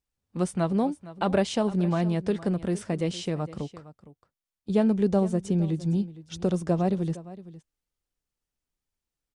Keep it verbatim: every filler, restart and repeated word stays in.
В основном, обращал внимание только на происходящее вокруг. Я наблюдал за теми людьми, что разговаривали